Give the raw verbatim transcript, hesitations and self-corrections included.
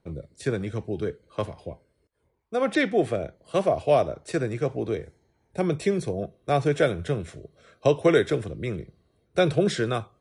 的切特尼克部队合法化。那么这部分合法化的切特尼克部队，他们听从纳粹占领政府和傀儡政府的命令，但同时呢